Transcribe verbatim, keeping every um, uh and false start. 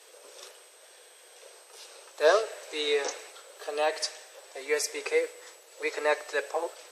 Then we connect the U S B cable. We connect the port